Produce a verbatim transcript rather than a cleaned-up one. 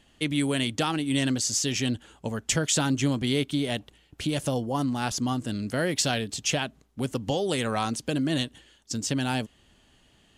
A B U win a dominant unanimous decision over Turkson Jumabieki at P F L one last month, and very excited to chat with the Bull later on. It's been a minute since him and I have